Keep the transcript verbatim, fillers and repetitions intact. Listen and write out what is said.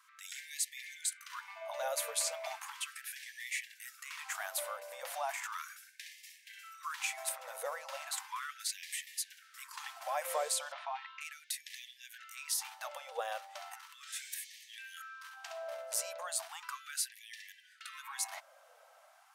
The U S B host port allows for simple printer configuration and data transfer via flash drive. Or choose from the very latest wireless options, including Wi-Fi certified eight oh two dot eleven A C W LAN and Bluetooth four point one. Zebra's LinkOS environment delivers